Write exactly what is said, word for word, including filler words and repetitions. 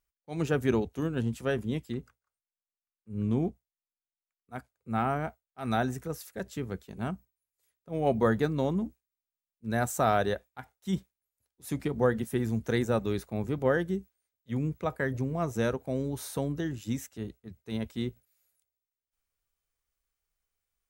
como já virou o turno, a gente vai vir aqui no, na, na análise classificativa aqui, né? Então o Aalborg é nono. Nessa área aqui, o Silkeborg fez um três a dois com o Viborg e um placar de um a zero com o Sondergis, que ele tem aqui